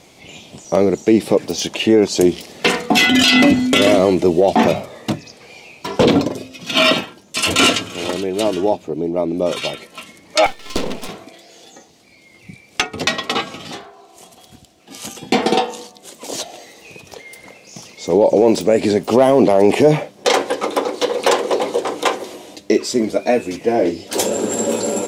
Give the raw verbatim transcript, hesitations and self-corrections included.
I'm going to beef up the security around the whopper. I mean around the whopper, I mean around the motorbike. So what I want to make is a ground anchor. It seems that every day